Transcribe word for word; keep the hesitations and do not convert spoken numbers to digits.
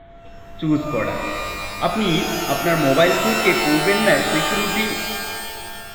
Choose করা। আপনি আপনার মোবাইল থেকে করবেন না সিকিউরিটি